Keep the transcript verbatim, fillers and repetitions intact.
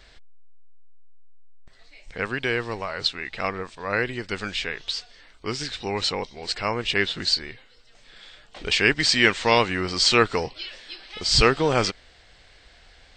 Every day of our lives we encounter a variety of different shapes. Let's explore some of the most common shapes we see. The shape you see in front of you is a circle. A circle has a